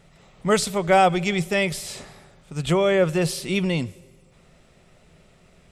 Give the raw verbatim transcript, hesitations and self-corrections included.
Merciful God, we give you thanks for the joy of this evening.